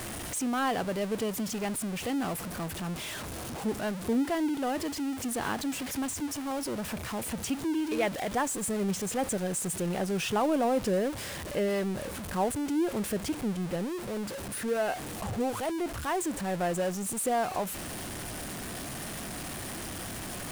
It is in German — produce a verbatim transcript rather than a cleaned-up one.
maximal, aber der wird ja jetzt nicht die ganzen Bestände aufgekauft haben. Bunkern die Leute die, diese Atemschutzmasken zu Hause oder verkaufen, verticken die die? Ja, das ist ja nämlich das Letztere, ist das Ding. Also schlaue Leute ähm, kaufen die und verticken die dann und für horrende Preise teilweise. Also es ist ja auf